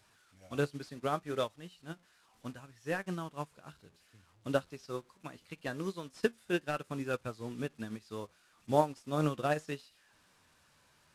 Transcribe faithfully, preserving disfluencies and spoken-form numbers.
Ja. Und der ist ein bisschen grumpy oder auch nicht, ne? Und da habe ich sehr genau drauf geachtet. Und dachte ich so, guck mal, ich kriege ja nur so einen Zipfel gerade von dieser Person mit, nämlich so morgens neun Uhr dreißig